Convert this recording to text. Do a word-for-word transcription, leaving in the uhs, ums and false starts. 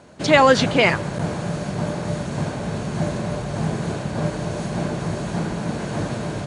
Tail as you can.